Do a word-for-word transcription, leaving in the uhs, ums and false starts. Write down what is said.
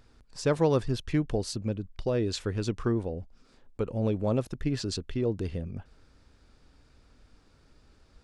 Several of his pupils submitted plays for his approval, but only one of the pieces appealed to him.